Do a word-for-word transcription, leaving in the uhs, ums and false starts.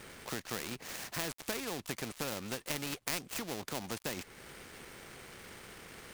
Secretary has failed to confirm that any actual conversation